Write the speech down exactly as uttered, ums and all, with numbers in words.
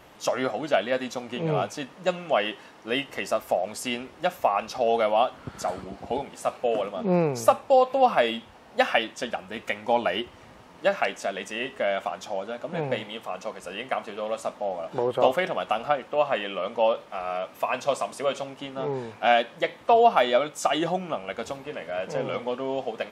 最好就係呢一啲中堅㗎啦，即係、嗯、因為你其實防線一犯錯嘅話，就好容易失波㗎啦嘛。嗯、失波都係一係就人哋勁過你，一係就係你自己嘅犯錯啫。咁你避免犯錯，其實已經減少咗好多失波㗎啦。冇錯。杜飛同埋鄧克亦都係兩個誒、呃、犯錯甚少嘅中堅啦。誒、嗯，亦、呃、都係有制空能力嘅中堅嚟嘅，即係、嗯、兩個都好頂。